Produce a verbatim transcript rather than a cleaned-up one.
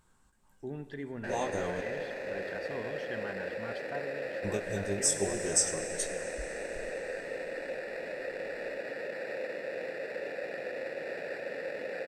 Un tribunal rechazó semanas más tarde Independence over this right.